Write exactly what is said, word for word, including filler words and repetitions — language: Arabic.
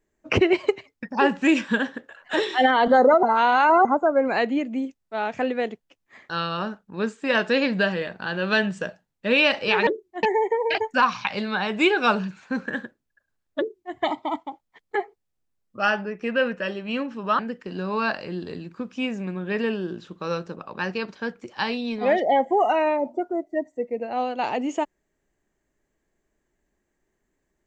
اوكي. بتحسيها؟ انا هجربها حسب المقادير دي، فخلي بالك. اه بصي هتروحي في داهية، انا بنسى. هي يعني صح، المقادير غلط. بعد كده بتقلبيهم في بعض، عندك اللي هو ال- الكوكيز من غير الشوكولاتة بقى، وبعد كده بتحطي اي نوع ش- آه، فوق شوكليت شيبس كده. اه لا دي